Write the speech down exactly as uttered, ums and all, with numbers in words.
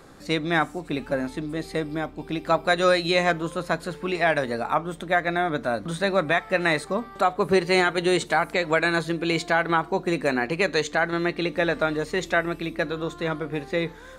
Save में आपको click करें, सेव में सेव में आपको क्लिक, आपका जो ये है दोस्तों सक्सेसफुली ऐड हो जाएगा। आप दोस्तों क्या करना है मैं बता दूं, दोस्तों एक बार बैक करना है इसको, तो आपको फिर से यहाँ पे जो स्टार्ट का एक बटन है सिंपली स्टार्ट में आपको क्लिक करना है, ठीक है। तो स्टार्ट में मैं क्लिक कर लेता हूँ। जैसे स्टार्ट में क्लिक करते हो दोस्तों यहाँ पे फिर से